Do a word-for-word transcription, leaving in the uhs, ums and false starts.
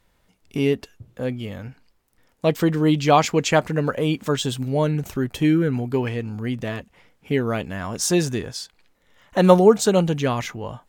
it again. I'd like for you to read Joshua chapter number eight, verses one through two, and we'll go ahead and read that here right now. It says this, "And the Lord said unto Joshua,